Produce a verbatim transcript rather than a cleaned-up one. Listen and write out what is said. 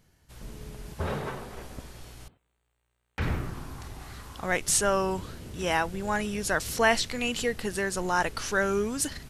Alright, so yeah, we want to use our flash grenade here because there's a lot of crows.